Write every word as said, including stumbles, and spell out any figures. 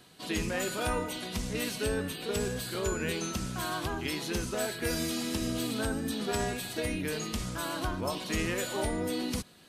Tien mijn vrouw is de bekoning. Jezus, daar kunnen we tegen, want die heeft ons